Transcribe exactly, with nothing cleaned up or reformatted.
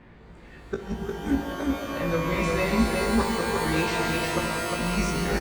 And the reason creation is easier.